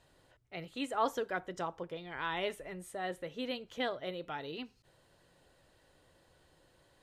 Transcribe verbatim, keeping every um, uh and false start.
And he's also got the doppelganger eyes and says that he didn't kill anybody.